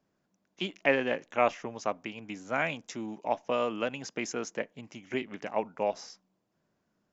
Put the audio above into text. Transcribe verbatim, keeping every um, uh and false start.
It added that classrooms are being designed to offer learning spaces that integrate with the outdoors.